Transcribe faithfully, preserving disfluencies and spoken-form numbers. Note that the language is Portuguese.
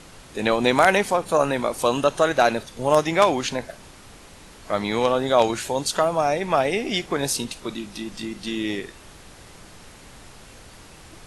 Entendeu? O Neymar nem fala, fala Neymar, falando da atualidade, né? Tipo o Ronaldinho Gaúcho, né, cara? Pra mim o Ronaldinho Gaúcho foi um dos caras mais, mais ícone, assim, tipo, de... de, de, de...